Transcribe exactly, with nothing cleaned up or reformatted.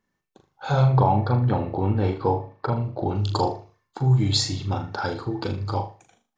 香港金融管理局金管局呼籲市民提高警覺